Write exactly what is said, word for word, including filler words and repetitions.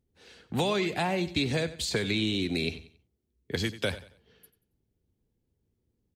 Voi äiti höpsöliini. Ja sitten,